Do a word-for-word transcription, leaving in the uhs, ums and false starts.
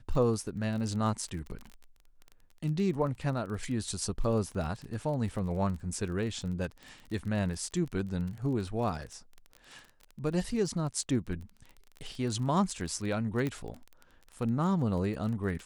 suppose that man is not stupid. Indeed, one cannot refuse to suppose that, if only from the one consideration that if man is stupid, then who is wise? But if he is not stupid, he is monstrously ungrateful, phenomenally ungrateful.